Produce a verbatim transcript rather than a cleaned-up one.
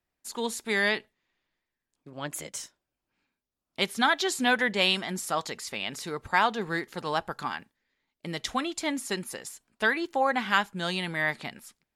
school spirit. He wants it. It's not just Notre Dame and Celtics fans who are proud to root for the Leprechaun. In the twenty ten census, thirty-four point five million Americans